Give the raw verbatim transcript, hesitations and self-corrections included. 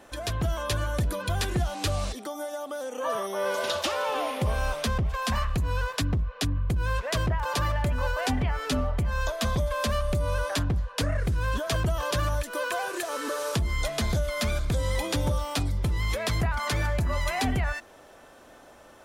Yo estaba en la disco perreando y con ella me regué.